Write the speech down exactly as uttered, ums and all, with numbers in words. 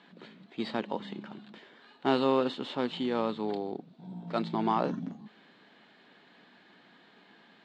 wie es halt aussehen kann. Also es ist halt hier so ganz normal.